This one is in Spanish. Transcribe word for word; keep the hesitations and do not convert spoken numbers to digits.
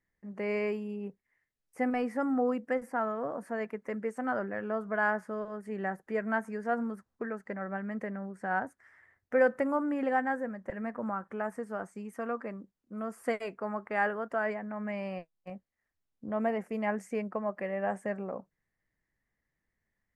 de- y se me hizo muy pesado, o sea, de que te empiezan a doler los brazos y las piernas y usas músculos que normalmente no usas, pero tengo mil ganas de meterme como a clases o así, solo que no sé, como que algo todavía no me, no me define al cien como querer hacerlo.